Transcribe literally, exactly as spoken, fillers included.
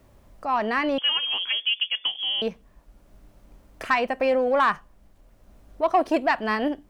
ก่อนหน้านี้ใครจะไปรู้ล่ะว่าเขาคิดแบบนั้น